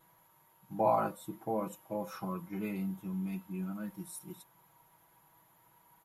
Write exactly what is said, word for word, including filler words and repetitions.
Barrett supports offshore drilling to make the United States